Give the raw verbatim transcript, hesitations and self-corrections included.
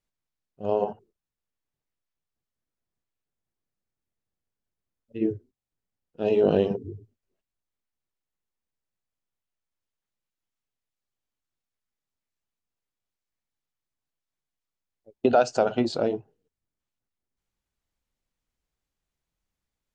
اه. ايوه، ايوه، ايوه. اكيد عايز تراخيص، ايوه.